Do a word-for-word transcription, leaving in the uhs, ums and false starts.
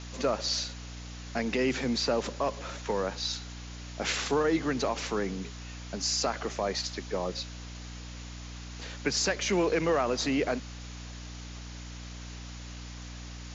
us and gave himself up for us, a fragrant offering and sacrifice to God. But sexual immorality and